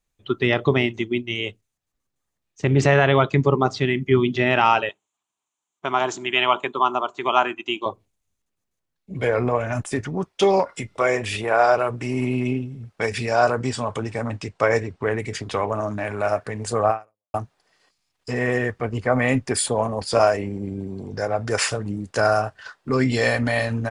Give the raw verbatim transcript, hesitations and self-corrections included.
tutti gli argomenti, quindi se mi sai dare qualche informazione in più in generale, poi magari se mi viene qualche domanda particolare ti dico. Beh, allora, innanzitutto i paesi arabi, i paesi arabi sono praticamente i paesi quelli che si trovano nella penisola araba e praticamente sono, sai, l'Arabia Saudita, lo Yemen,